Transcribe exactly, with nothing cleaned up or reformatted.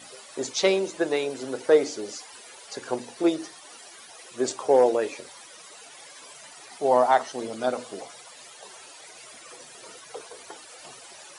is change the names and the faces to complete this correlation, or actually a metaphor.